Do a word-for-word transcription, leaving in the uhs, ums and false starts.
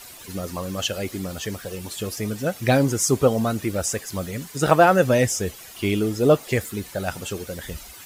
מהזמן ממה שראיתי מאנשים אחרים שעושים את זה, גם אם זה סופר רומנטי והסקס מדהים, וזה חוויה מבאסת, כאילו זה לא כיף להתקלח בשירות הנכים.